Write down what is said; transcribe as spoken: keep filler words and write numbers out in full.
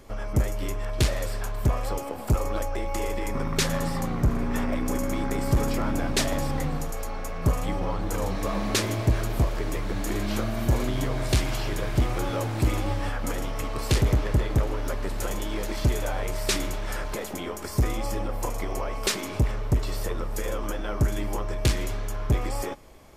Make it last. Fucks overflow like they did in the past. Ain't with me, they still tryna ask. Fuck you wanna know about me? Fuck a nigga bitch up on the O C shit, I keep it low key. Many people saying that they know it, like there's plenty of the shit I ain't see. Catch me overseas in a fucking white tee. Bitches say LaVelle, man, I really want the D. Niggas said